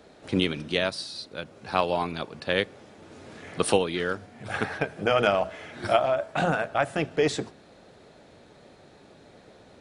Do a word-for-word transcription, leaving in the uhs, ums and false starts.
Can you even guess at how long that would take? The full year? no, no. Uh, I think basically